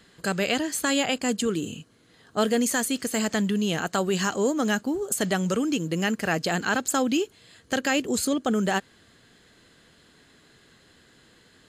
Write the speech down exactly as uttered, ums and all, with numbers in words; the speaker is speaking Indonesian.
K B R, saya Eka Juli. Organisasi Kesehatan Dunia atau W H O mengaku sedang berunding dengan Kerajaan Arab Saudi terkait usul penundaan